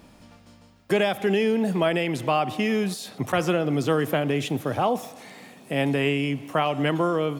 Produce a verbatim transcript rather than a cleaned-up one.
Good afternoon. My name is Bob Hughes. I'm president of the Missouri Foundation for Health and a proud member of